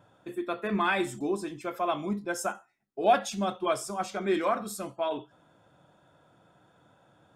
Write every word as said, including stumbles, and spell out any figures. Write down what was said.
ter feito até mais gols. A gente vai falar muito dessa ótima atuação, acho que a melhor do São Paulo